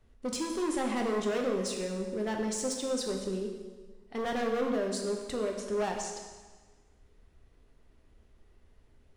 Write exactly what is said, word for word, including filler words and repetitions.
The two things I had enjoyed in this room were that my sister was with me, and that our windows looked towards the west.